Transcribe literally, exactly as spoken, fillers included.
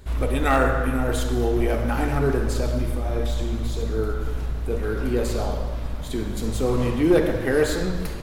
But in our in our school, we have nine hundred seventy-five students that are that are E S L students, and so when you do that comparison,